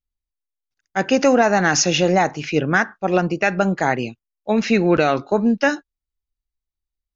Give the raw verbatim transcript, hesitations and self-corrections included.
Aquest haurà d'anar segellat i firmat per l'entitat bancària on figure el compte.